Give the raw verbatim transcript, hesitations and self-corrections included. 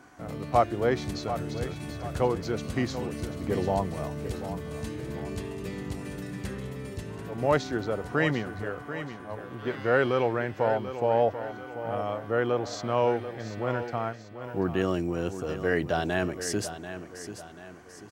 uh, the population centers to, to coexist peacefully, to get along well. The moisture is at a premium here. Uh, we get very little rainfall in the fall, uh, very little snow in the wintertime. We're dealing with a very dynamic system.